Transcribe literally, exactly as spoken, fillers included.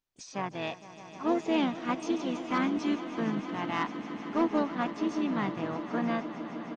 車で午前はちじさんじゅっぷんから午後はちじまで行って